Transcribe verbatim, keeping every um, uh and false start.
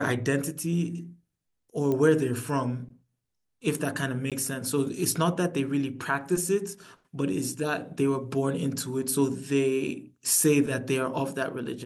identity or where they're from, if that kind of makes sense. So it's not that they really practice it, but it's that they were born into it. So they say that they are of that religion.